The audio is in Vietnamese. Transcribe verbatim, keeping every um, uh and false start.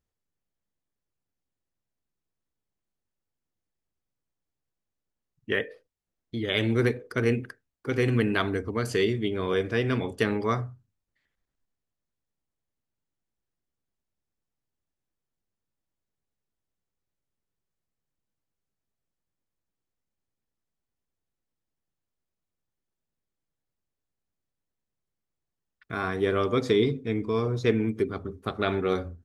Vậy vậy em có thể có thể có thể mình nằm được không bác sĩ, vì ngồi em thấy nó mỏi chân quá. À, giờ rồi bác sĩ, em có xem trường hợp phạt nằm rồi.